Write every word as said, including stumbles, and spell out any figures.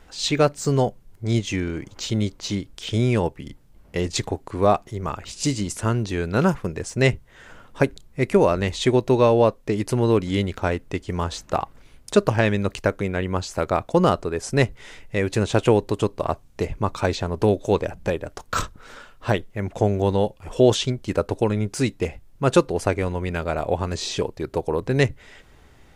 しがつのにじゅういちにち金曜日、えー、時刻は今しちじさんじゅうななふんですね。はい、えー、今日はね仕事が終わっていつも通り家に帰ってきました。ちょっと早めの帰宅になりましたが、この後ですね、えー、うちの社長とちょっと会って、まあ会社の動向であったりだとか、はい、今後の方針っていったところについて、まあちょっとお酒を飲みながらお話ししようというところでね、